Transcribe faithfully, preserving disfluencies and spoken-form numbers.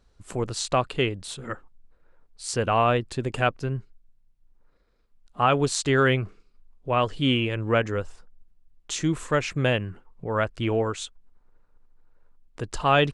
"For the stockade, sir," said I to the captain. I was steering, while he and Redruth, two fresh men, were at the oars. The tide